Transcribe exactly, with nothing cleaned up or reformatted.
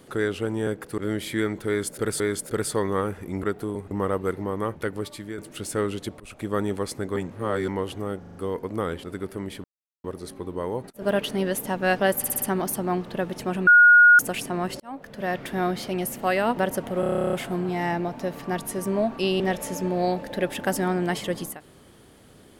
Kojarzenie, które wymyśliłem, to jest, to jest persona Ingridu Mara Bergmana. Tak właściwie przez całe życie poszukiwanie własnego a i można go odnaleźć. Dlatego to mi się bardzo spodobało. Tegorocznej wystawy polecam osobom, które być może z tożsamością, które czują się nieswojo. Bardzo poruszył mnie motyw narcyzmu i narcyzmu, który przekazują nam nasi rodzice.